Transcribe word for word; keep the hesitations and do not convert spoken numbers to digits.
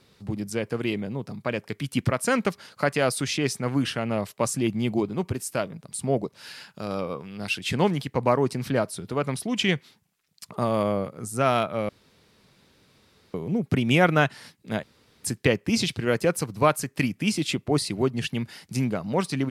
будет за это время, ну, там, порядка пяти процентов, хотя существенно выше она в последние годы. Ну, представим, там, смогут э, наши чиновники побороть инфляцию. То в этом случае э, за, э, ну, примерно... Э, тридцать пять тысяч превратятся в двадцать три тысячи по сегодняшним деньгам. Можете ли вы